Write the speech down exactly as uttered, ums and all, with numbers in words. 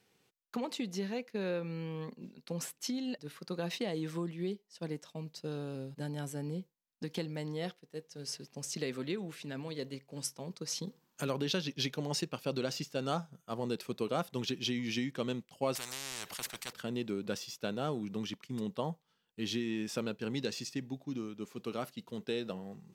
Comment tu dirais que ton style de photographie a évolué sur les trente euh, dernières années ? De quelle manière peut-être ce, ton style a évolué ou finalement il y a des constantes aussi ? Alors déjà, j'ai, j'ai commencé par faire de l'assistanat avant d'être photographe. Donc j'ai, j'ai, eu, j'ai eu quand même trois années, presque quatre années de, d'assistanat où donc j'ai pris mon temps. Et j'ai, ça m'a permis d'assister beaucoup de, de photographes qui comptaient dans,